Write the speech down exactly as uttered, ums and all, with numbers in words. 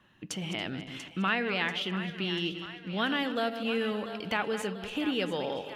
to him, my reaction would be, one, I love you. That was a pitiable